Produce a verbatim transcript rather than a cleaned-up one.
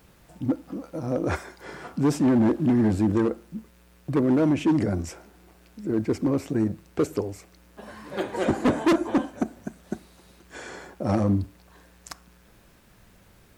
Uh, this year, New Year's Eve, there were, there were no machine guns. They were just mostly pistols. um,